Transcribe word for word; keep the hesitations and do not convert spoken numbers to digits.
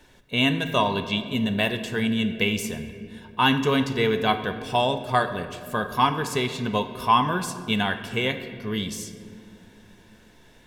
and mythology in the Mediterranean basin. I'm joined today with Doctor Paul Cartledge for a conversation about commerce in archaic Greece.